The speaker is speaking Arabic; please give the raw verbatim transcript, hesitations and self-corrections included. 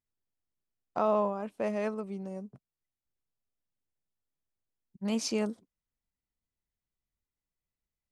اه عارفاها، يلا بينا يلا. ماشي يلا.